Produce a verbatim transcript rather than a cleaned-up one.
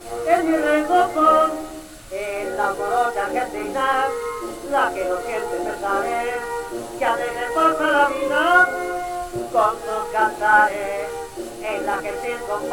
en mi rincón, en la morocha argentina, la que no siente pesares, que alegre por la vida con sus cantares, en la que siento